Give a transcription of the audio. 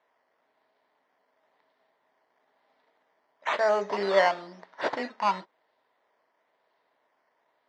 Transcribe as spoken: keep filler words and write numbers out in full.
So the um, steampunk